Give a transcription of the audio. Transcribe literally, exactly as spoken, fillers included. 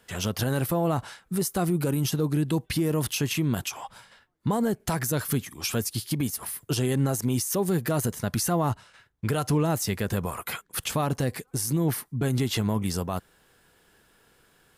że trener Feola wystawił Garrincha do gry dopiero w trzecim meczu. Mane tak zachwycił szwedzkich kibiców, że jedna z miejscowych gazet napisała: gratulacje, Göteborg, w czwartek znów będziecie mogli zobaczyć.